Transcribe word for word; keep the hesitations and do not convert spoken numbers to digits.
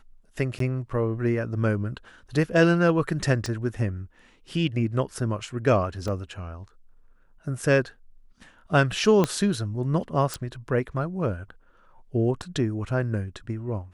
thinking probably at the moment that if Elinor were contented with him, he need not so much regard his other child, and said, "I am sure Susan will not ask me to break my word, or to do what I know to be wrong."